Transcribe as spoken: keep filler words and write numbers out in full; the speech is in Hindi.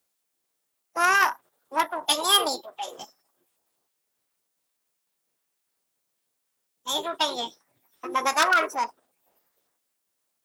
तो वो टूटेंगे या नहीं टूटेंगे? नहीं टूटेंगे। अब मैं बताऊं आंसर?